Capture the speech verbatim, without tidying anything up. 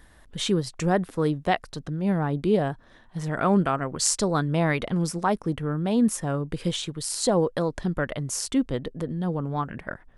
But she was dreadfully vexed at the mere idea, as her own daughter was still unmarried and was likely to remain so because she was so ill-tempered and stupid that no one wanted her.